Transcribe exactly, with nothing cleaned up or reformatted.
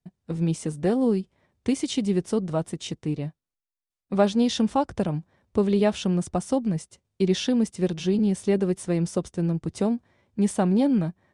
в миссис Дэллоуи, тысяча девятьсот двадцать четыре. Важнейшим фактором, повлиявшим на способность и решимость Вирджинии следовать своим собственным путем, несомненно,